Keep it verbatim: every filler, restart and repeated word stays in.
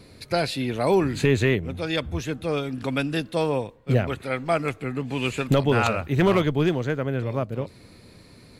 Estás y Raúl. Sí, sí. El otro día puse todo, encomendé todo en ya. vuestras manos, pero no pudo ser. No pudo nada. ser. Hicimos no. lo que pudimos, ¿eh? También es verdad, pero...